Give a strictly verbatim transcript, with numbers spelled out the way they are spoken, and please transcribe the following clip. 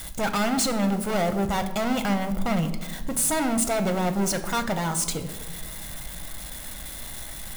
Their arms are made of wood without any iron point, but some instead derive use of crocodile's tooth.